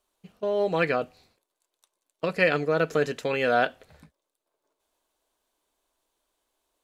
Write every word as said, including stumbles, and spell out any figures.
Oh my god. Okay, I'm glad I planted twenty of that.